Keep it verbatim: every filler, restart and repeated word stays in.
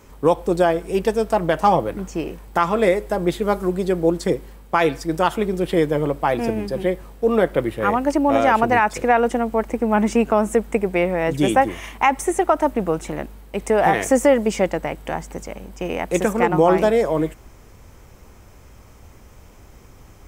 রক্ত যায়, এইটাতে তার ব্যথা হবে না। তাহলে তার বেশিরভাগ রোগী যে বলছে পাইলস, কিন্তু আসলে কিন্তু সে দেখা হলো পাইলসের বিচার, সে অন্য একটা বিষয়। আমার কাছে মনে হয় আমাদের আজকের আলোচনার পর থেকে মানুষ এই কনসেপ্ট থেকে বের হয়ে আসবে। স্যার অ্যাবসেসের কথা আপনি বলছিলেন, একটু অ্যাবসেসের বিষয়টাতে একটু আসতে চাই যে অ্যাবসেস কেন হয়? এটা হলো গলদারে অনেক